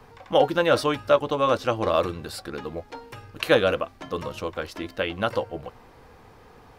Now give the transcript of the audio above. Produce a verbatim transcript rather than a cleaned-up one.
まあ、沖縄にはそういった言葉がちらほらあるんですけれども、機会があればどんどん紹介していきたいなと思い